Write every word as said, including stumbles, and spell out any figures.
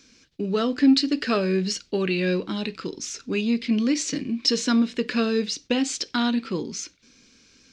Welcome to the Cove's audio articles, where you can listen to some of the Cove's best articles.